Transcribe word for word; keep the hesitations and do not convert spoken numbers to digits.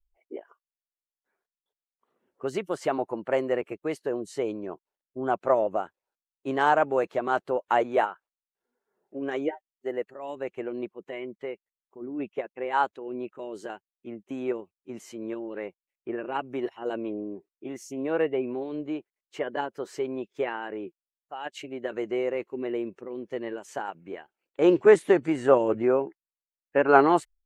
Yeah. Così possiamo comprendere che questo è un segno, una prova. In arabo è chiamato ayah, un ayah delle prove che l'Onnipotente, colui che ha creato ogni cosa, il Dio, il Signore, il Rabbil Alamin, il Signore dei mondi, ci ha dato segni chiari, facili da vedere come le impronte nella sabbia. E in questo episodio, per la nostra